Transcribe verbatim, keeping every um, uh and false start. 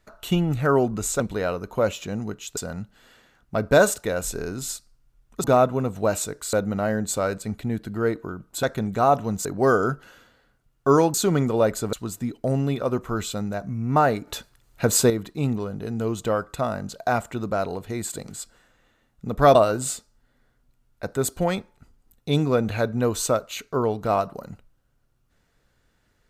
King Harold the Simply out of the question, which then my best guess is Godwin of Wessex, Edmund Ironsides, and Canute the Great were second Godwins they were. Earl, assuming the likes of us, was the only other person that might have saved England in those dark times after the Battle of Hastings. And the problem was, at this point, England had no such Earl Godwin.